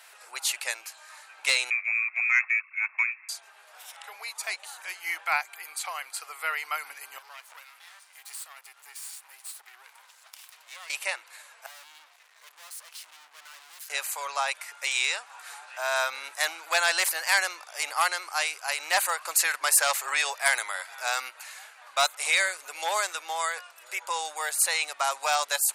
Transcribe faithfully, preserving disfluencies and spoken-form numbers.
which you can gain. Can we take you back in time to the very moment in your life when you decided this needs to be written? Yeah, you can. Um, it was actually when I lived here for like a year. Um, and when I lived in Arnhem, in Arnhem I, I never considered myself a real Arnhemmer. Um, but here, the more and the more people were saying about, well, that's